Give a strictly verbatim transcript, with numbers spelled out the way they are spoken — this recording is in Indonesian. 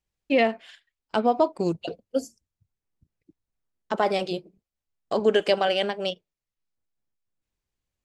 Iya, apa-apa gudeg. Terus apanya lagi? Oh, gudeg yang paling enak nih.